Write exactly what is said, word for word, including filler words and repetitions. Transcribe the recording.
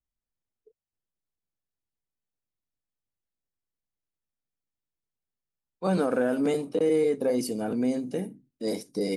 Bueno, realmente, tradicionalmente, este,